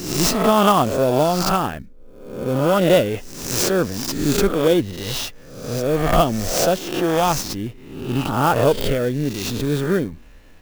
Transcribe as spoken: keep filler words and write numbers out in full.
This had gone on for a long time, when one day, the servant who took away the dish was overcome with such curiosity that he could not help carrying the dish into his room.